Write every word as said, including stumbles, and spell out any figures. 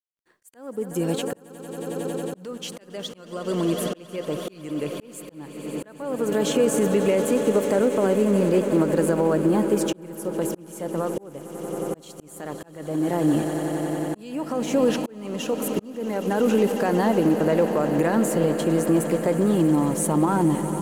Стала быть, девочка. Дочь тогдашнего главы муниципалитета Хильдинга Хейстона пропала, возвращаясь из библиотеки во второй половине летнего грозового дня тысяча девятьсот восьмидесятого года, почти сорока годами ранее. Ее холщовый школьный мешок с книгами обнаружили в канаве неподалеку от Гранселя через несколько дней, но сама она